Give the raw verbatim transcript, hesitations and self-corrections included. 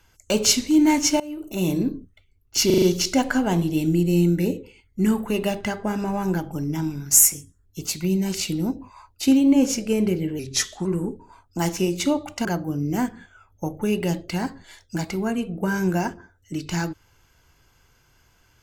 Ekibiina kya U N kye kitakabanira emirembe n'okwegatta kw'amawanga gonna mu nsi. Ekibiina kino kirina ekigendererwa ekikulu nga kye ky'okutaga gonna okwegatta nga tewali ggwanga litaaga.